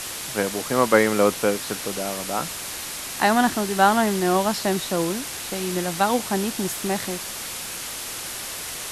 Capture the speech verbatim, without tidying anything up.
וברוכים הבאים לעוד פרק של תודה רבה. היום אנחנו דיברנו עם נאורה שם שאול, שהיא מלווה רוחנית מוסמכת.